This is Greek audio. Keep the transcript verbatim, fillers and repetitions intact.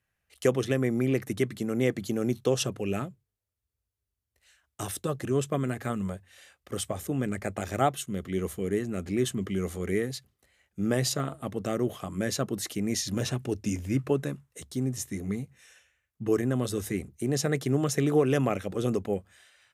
και όπως λέμε η μη λεκτική επικοινωνία επικοινωνεί τόσα πολλά, αυτό ακριβώς πάμε να κάνουμε. Προσπαθούμε να καταγράψουμε πληροφορίες, να αντλήσουμε πληροφορίες μέσα από τα ρούχα, μέσα από τις κινήσεις, μέσα από οτιδήποτε εκείνη τη στιγμή μπορεί να μας δοθεί. Είναι σαν να κινούμαστε λίγο λέμαργα, πώς να το πω.